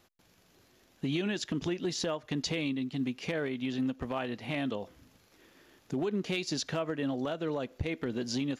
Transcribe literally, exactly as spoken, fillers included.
The unit is completely self-contained and can be carried using the provided handle. The wooden case is covered in a leather-like paper that Zenith